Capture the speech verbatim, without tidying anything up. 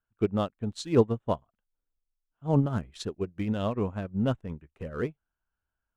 could not conceal the thought, how nice it would be now to have nothing to carry.